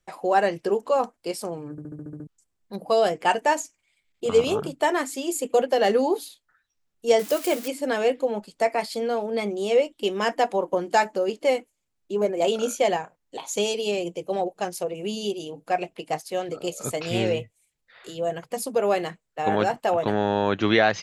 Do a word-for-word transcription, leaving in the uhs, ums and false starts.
a jugar al truco, que es un, un juego de cartas, y de bien que Ajá. están así, se corta la luz, y al toque empiezan a ver como que está cayendo una nieve que mata por contacto, ¿viste? Y bueno, de ahí inicia la, la serie de cómo buscan sobrevivir y buscar la explicación de qué es esa Ok. nieve. Y bueno, está súper buena, la Como, verdad está buena. como lluvia